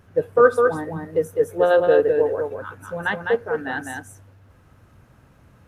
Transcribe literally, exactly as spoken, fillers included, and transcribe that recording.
the first, the first one is this logo that we're working on. So when I click on this,